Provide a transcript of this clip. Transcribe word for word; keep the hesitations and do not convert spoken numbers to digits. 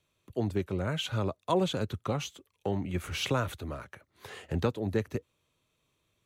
Ontwikkelaars halen alles uit de kast om je verslaafd te maken. En dat ontdekte